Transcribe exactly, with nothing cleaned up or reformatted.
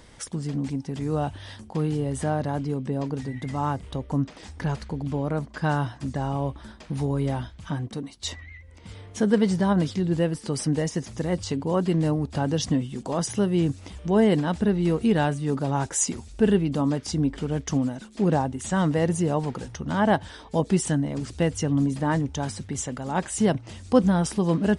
ekskluzivnog intervjua koji je za Radio Beograd dva tokom kratkog boravka dao Voja Antonić. Sada već davne hiljadu devetsto osamdeset treće. godine u tadašnjoj Jugoslaviji Voja je napravio i razvio Galaksiju, prvi domaći mikroračunar. U radi sam verzija ovog računara opisana je u specijalnom izdanju časopisa Galaksija pod naslovom